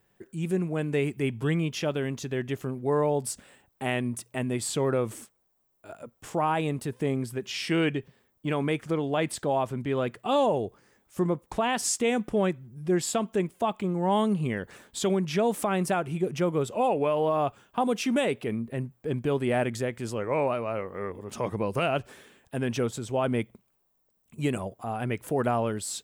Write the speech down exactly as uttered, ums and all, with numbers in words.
Even when they, they bring each other into their different worlds and and they sort of uh, pry into things that should, you know, make little lights go off and be like, oh, from a class standpoint, there's something fucking wrong here. So when Joe finds out, he go, Joe goes, oh, well, uh, how much you make? And and and Bill, the ad exec, is like, oh, I, I don't want to talk about that. And then Joe says, well, I make, you know, uh, I make four dollars